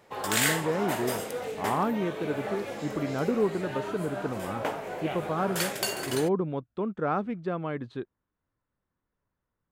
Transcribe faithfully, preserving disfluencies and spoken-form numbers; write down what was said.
என்னங்க இது, ஆள் ஏத்துறதுக்கு இப்படி நடு ரோட்டுல பஸ் நிறுத்தணுமா? இப்ப பாருங்க, ரோடு மொத்தம் டிராஃபிக் ஜாம் ஆயிடுச்சு.